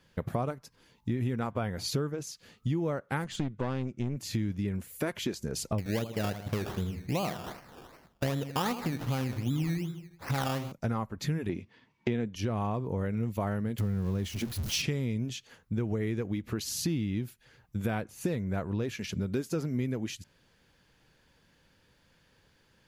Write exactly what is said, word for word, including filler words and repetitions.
a product. You're not buying a service. You are actually buying into the infectiousness of what that person loves. And oftentimes we have an opportunity in a job or in an environment or in a relationship to change the way that we perceive that thing, that relationship. Now, this doesn't mean that we should